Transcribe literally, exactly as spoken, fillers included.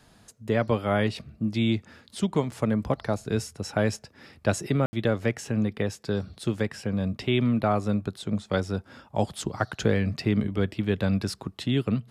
der Bereich die Zukunft von dem Podcast ist. Das heißt, dass immer wieder wechselnde Gäste zu wechselnden Themen da sind, beziehungsweise auch zu aktuellen Themen, über die wir dann diskutieren.